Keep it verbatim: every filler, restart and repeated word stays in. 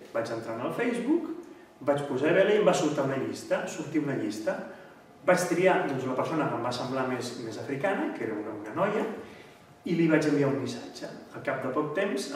Vaig entrar en el Facebook, vaig posar Vela i em va sortir una llista, sortir una llista. Vaig triar la persona que em va semblar més africana, que era una noia, i li vaig enviar un missatge. Al cap de poc temps